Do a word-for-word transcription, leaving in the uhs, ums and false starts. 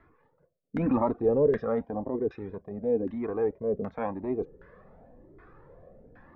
Ingleharti ja Norrise väitel on progressiivsete ideede kiire levik möödunud sajandi teises